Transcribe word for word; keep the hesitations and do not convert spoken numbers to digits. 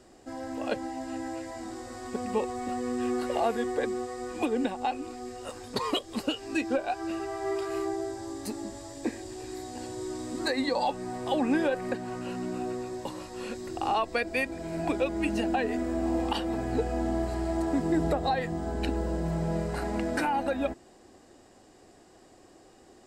ไปมันบอกข้าได้เป็นมือหนานนี่แหละได้ยอมเอาเลือดทาเป็นดินเมืองวิชัยตายข้าก็ยอม